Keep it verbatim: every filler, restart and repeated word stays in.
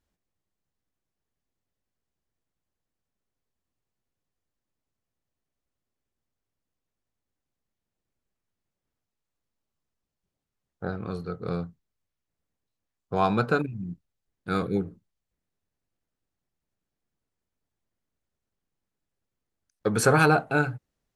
فاهم قصدك، اه. هو عامة. اه، قول. بصراحة لأ.